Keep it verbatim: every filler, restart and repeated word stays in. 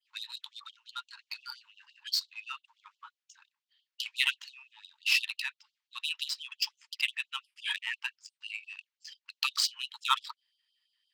因为唯独有有那个那有有有资源有有嘛في بيرات الشركات وبين تسويق تشوف كيف قدام في حياتك الطقس اللي انت تعرفه